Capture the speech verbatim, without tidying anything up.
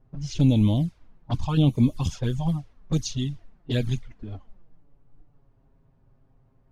traditionnellement en travaillant comme orfèvre, potier et agriculteur.